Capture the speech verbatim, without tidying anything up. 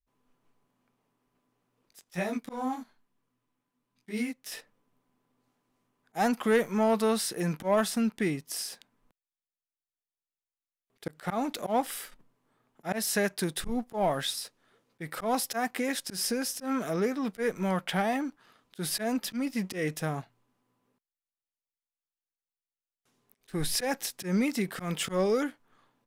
Tempo, beat, and create models in bars and beats. The count off I set to two bars, because that gives the system a little bit more time to send MIDI data. To set the MIDI controller,